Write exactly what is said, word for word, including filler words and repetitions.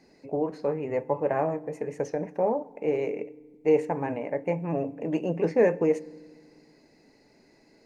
cursos y de posgrados, especializaciones, todo eh, de esa manera, que es muy, inclusive pudiese